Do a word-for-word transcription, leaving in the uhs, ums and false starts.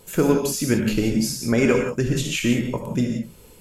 Philip Stephen Case made up the history of the